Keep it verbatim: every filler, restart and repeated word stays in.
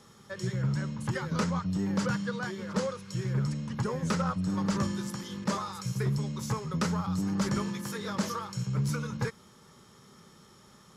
Scotland rock, back in Latin quarters. Don't stop, my brothers be wise. Stay focused on the prize. Can only say I'll try until the day.